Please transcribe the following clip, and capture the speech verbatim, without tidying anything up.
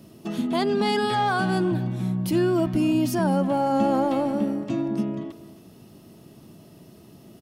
and made love into a piece of art.